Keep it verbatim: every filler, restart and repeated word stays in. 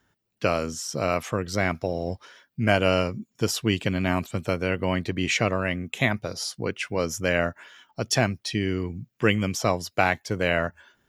does. Uh, for example, Meta this week an announcement that they're going to be shuttering Campus, which was their attempt to bring themselves back to their